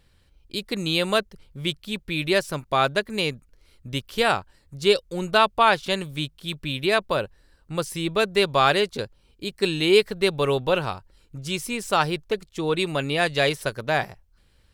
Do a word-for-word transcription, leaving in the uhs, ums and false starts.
इक नियमत विकिपीडिया संपादक ने दिक्खेआ जे उं'दा भाशन विकिपीडिया पर मसीबत दे बारे च इक लेख दे बरोबर हा जिसी साहित्यक चोरी मन्नेआ जाई सकदा ऐ।